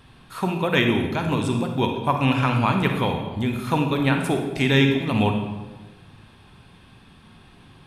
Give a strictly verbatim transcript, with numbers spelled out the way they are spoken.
Không có đầy đủ các nội dung bắt buộc hoặc hàng hóa nhập khẩu nhưng không có nhãn phụ thì đây cũng là một.